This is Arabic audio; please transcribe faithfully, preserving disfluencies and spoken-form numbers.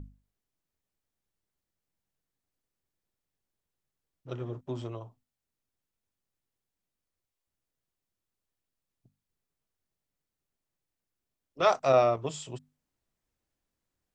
ده ليفركوزن اه. لا آه بص بص